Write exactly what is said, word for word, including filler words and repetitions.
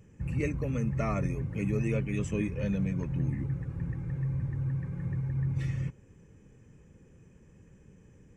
Aquí el comentario que yo diga que yo soy enemigo tuyo.